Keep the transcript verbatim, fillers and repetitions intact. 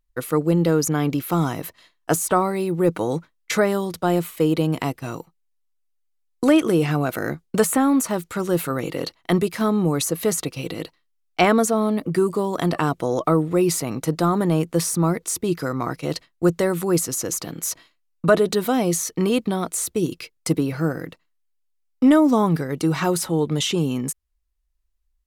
for Windows ninety-five, a starry ripple trailed by a fading echo. Lately, however, the sounds have proliferated and become more sophisticated. Amazon, Google, and Apple are racing to dominate the smart speaker market with their voice assistants, but a device need not speak to be heard. No longer do household machines